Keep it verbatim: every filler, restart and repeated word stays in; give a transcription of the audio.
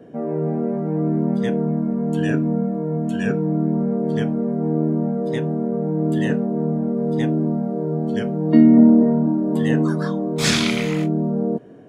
Clip, clip, clip, clip, clip, clip, clip, clip, clip.